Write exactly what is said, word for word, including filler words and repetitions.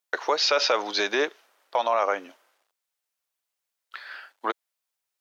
Chaque fois, ça, ça va vous aider pendant la réunion.